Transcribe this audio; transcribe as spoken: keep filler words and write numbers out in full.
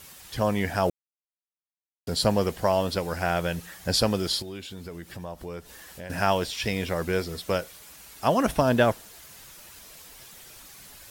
telling you how and some of the problems that we're having and some of the solutions that we've come up with and how it's changed our business. But I want to find out